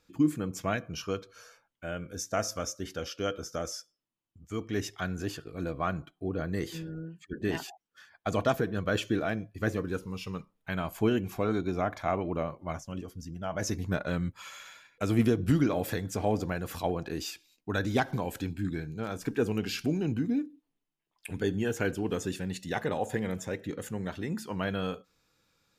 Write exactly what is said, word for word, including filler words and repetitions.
Prüfen im zweiten Schritt, ähm, ist das, was dich da stört, ist das wirklich an sich relevant oder nicht mhm. für dich? Ja. Also auch da fällt mir ein Beispiel ein, ich weiß nicht, ob ich das mal schon in einer vorherigen Folge gesagt habe oder war das neulich auf dem Seminar, weiß ich nicht mehr. Ähm, also wie wir Bügel aufhängen zu Hause, meine Frau und ich. Oder die Jacken auf den Bügeln. Ne? Also es gibt ja so eine geschwungenen Bügel. Und bei mir ist halt so, dass ich, wenn ich die Jacke da aufhänge, dann zeigt die Öffnung nach links und meine